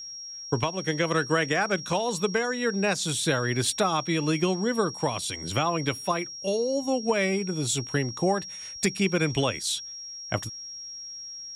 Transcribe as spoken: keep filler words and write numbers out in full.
Republican Governor Greg Abbott calls the barrier necessary to stop illegal river crossings, vowing to fight all the way to the Supreme Court to keep it in place. After